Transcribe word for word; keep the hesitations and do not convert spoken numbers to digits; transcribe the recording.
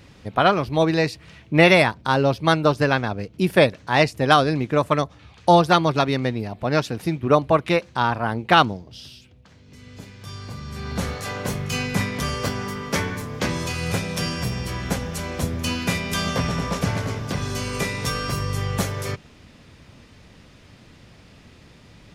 Para los móviles, Nerea a los mandos de la nave y Fer a este lado del micrófono, os damos la bienvenida. Poneos el cinturón porque arrancamos.